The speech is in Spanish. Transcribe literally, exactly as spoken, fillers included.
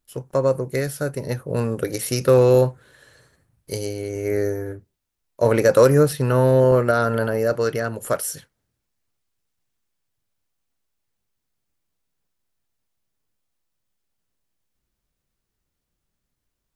sus papas duquesas, tiene- es un requisito eh, obligatorio, si no la, la Navidad podría mufarse.